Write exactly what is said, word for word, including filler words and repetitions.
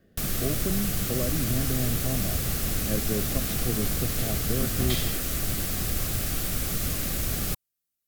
Open, bloody hand-to-hand combat as the truck supporters push past barricades